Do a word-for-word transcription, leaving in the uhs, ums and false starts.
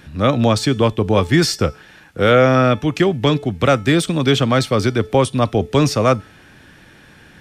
né? O Moacir do Alto da Boa Vista, é, porque o Banco Bradesco não deixa mais fazer depósito na poupança lá